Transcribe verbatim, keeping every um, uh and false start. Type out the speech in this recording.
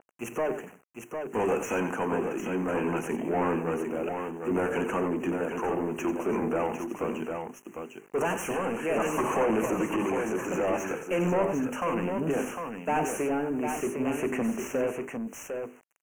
It's broken. It's broken. Well, that same comment that you made, and I think Warren wrote about it. The American economy didn't have a problem until Clinton balanced the budget. Balanced the budget. Well, that's right. Yeah, that's the point of the beginning of the disaster. In modern times, yeah. that's the only significant, significant